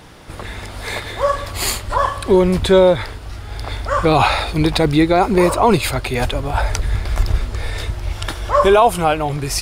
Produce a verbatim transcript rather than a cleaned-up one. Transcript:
Und äh, ja, so ein Liter Biergarten wäre jetzt auch nicht verkehrt, aber wir laufen halt noch ein bisschen.